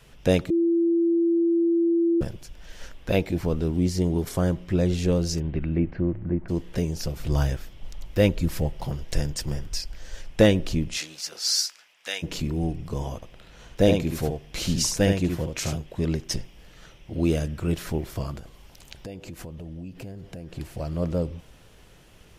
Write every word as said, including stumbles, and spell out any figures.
Thank you. Thank you for the reason we'll find pleasures in the little, little things of life. Thank you for contentment. Thank you, Jesus. Thank you, oh God. Thank, Thank you for peace. Thank, Thank you for tranquility. We are grateful, Father. Thank you for the weekend. Thank you for another